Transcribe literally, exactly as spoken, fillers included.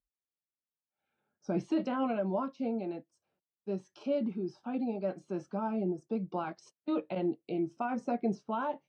So I sit down and I'm watching, and it's this kid who's fighting against this guy in this big black suit, and in five seconds flat,